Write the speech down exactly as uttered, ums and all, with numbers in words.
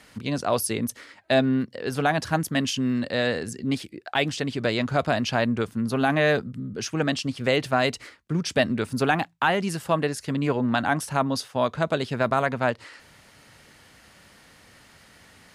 ihres Aussehens, ähm, solange Transmenschen äh, nicht eigenständig über ihren Körper entscheiden dürfen, solange schwule Menschen nicht weltweit Blut spenden dürfen, solange all diese Formen der Diskriminierung man Angst haben muss vor körperlicher, verbaler Gewalt,